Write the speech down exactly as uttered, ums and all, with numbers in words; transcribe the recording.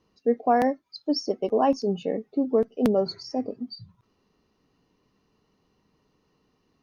require specific licensure to work in most settings.